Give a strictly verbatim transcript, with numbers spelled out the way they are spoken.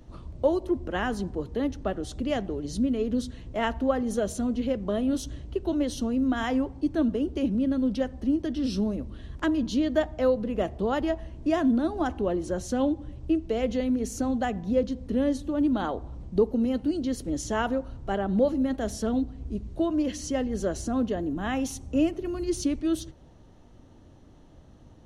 Outro prazo importante para os criadores mineiros é a atualização de rebanhos, que começou em maio e também termina no dia trinta de junho. A medida é obrigatória e a não atualização impede a emissão da Guia de Trânsito Animal, documento indispensável para a movimentação e comercialização de animais entre municípios